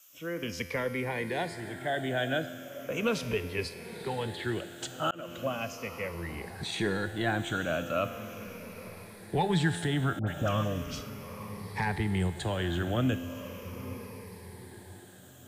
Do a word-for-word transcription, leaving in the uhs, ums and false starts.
Through. There's a car behind us. There's a car behind us. They must have been just going through a ton of plastic every year. Sure. Yeah, I'm sure it adds up. What was your favorite McDonald's Happy Meal toy? Is there one that